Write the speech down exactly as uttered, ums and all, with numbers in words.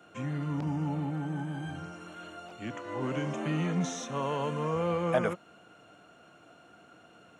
It wouldn't be in summer. And of